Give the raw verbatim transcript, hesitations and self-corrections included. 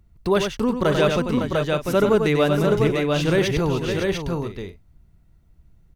त्वष्ट्रू प्रजापती सर्व देवांमध्ये श्रेष्ठ होते श्रेष्ठ होते